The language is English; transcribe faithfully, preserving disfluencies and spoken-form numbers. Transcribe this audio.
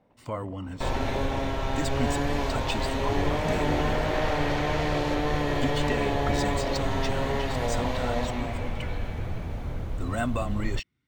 Far one has stood. This principle touches the core of daily living. Each day presents its own challenges, and sometimes we falter. The Rambam reassures